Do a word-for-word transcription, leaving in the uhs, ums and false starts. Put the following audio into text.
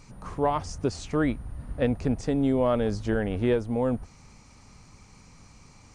cross the street and continue on his journey. He has more